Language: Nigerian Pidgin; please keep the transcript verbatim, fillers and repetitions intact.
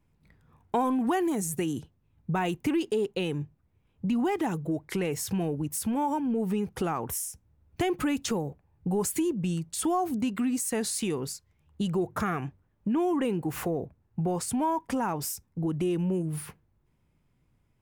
On Wednesday, by three a m, the weather go clear small with small moving clouds. Temperature go still be twelve degrees Celsius. E go calm, no rain go fall, but small clouds go dey move.